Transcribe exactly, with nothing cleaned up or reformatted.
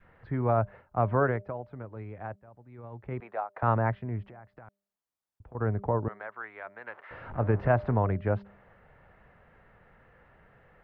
to uh, a verdict ultimately at W O K B dot com. Action News Jack Stein, reporter in the courtroom every uh, minute of the testimony. Just